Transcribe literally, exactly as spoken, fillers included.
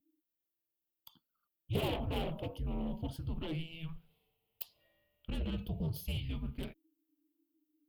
Io beh, un pochino forse dovrei prendere il tuo consiglio perché